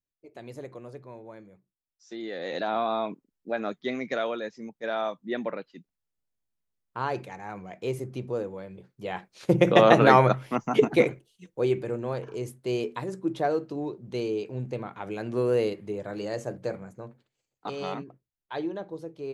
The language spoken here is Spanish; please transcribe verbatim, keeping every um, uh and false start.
Y también se le conoce como bohemio. Sí, era, bueno, aquí en Nicaragua le decimos que era bien borrachito. Ay, caramba, ese tipo de bohemio, ya. No, Correcto. que, oye, pero no, este, ¿has escuchado tú de un tema, hablando de, de realidades alternas, ¿no? Ajá. Em, hay una cosa que